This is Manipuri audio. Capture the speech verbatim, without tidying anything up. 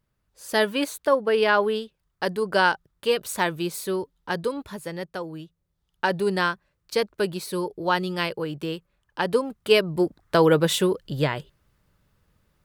ꯁꯔꯕꯤꯁ ꯇꯧꯕ ꯌꯥꯎꯢ, ꯑꯗꯨꯒ ꯀꯦꯕ ꯁꯥꯔꯕꯤꯁꯁꯨ ꯑꯗꯨꯝ ꯐꯖꯅ ꯇꯧꯢ, ꯑꯗꯨꯅ ꯆꯠꯄꯒꯤꯁꯨ ꯋꯥꯅꯤꯡꯉꯥꯏ ꯑꯣꯏꯗꯦ, ꯑꯗꯨꯝ ꯀꯦꯕ ꯕꯨꯛ ꯇꯧꯔꯕꯁꯨ ꯌꯥꯏ꯫